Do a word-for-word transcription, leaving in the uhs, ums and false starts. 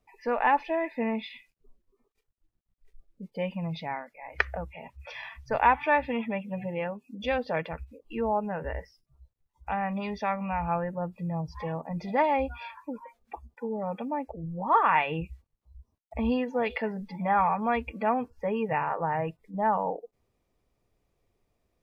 So after I finish taking a shower, guys. Okay. So after I finished making the video, Joe started talking to me. You all know this. And he was talking about how he loved to kneel still. And today, oh, fuck the world. I'm like, why? And he's like, cause of Danelle. I'm like, don't say that. Like, no.